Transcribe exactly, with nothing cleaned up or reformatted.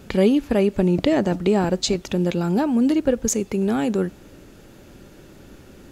Try fry பண்ணிவிட்டு அதை அப்படியே அரைச்சி எடுத்துகிட்டு வந்துடலாங்க. முந்திரி பருப்பு சேர்த்திங்கன்னா இது ஒரு